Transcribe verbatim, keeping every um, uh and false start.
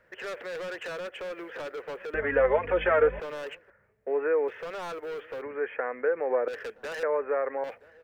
یک راست محور کرج چالو صد فاصله بیلگان تا شهرستانک، حوزه استان البرز تا روز شنبه مورخ ده آذر ماه